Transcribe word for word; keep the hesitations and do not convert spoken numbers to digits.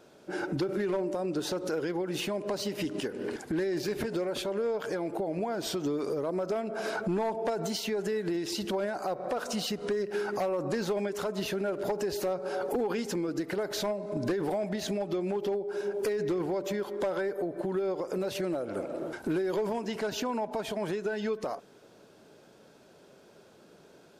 Depuis longtemps de cette révolution pacifique. Les effets de la chaleur et encore moins ceux de Ramadan n'ont pas dissuadé les citoyens à participer à la désormais traditionnelle protesta au rythme des klaxons, des vrombissements de motos et de voitures parées aux couleurs nationales. Les revendications n'ont pas changé d'un iota.